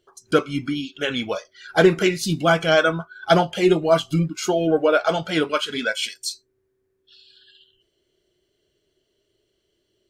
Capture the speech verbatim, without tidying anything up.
W B in any way. I didn't pay to see Black Adam. I don't pay to watch Doom Patrol or what. I don't pay to watch any of that shit.